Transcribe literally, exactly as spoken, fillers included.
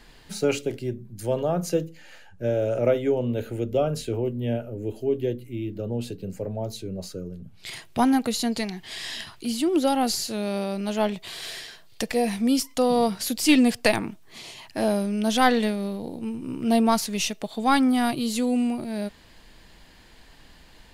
Все ж таки дванадцять районних видань сьогодні виходять і доносять інформацію населенню. Пане Костянтине, Ізюм зараз, на жаль, таке місто суцільних тем. На жаль, наймасовіше поховання Ізюм.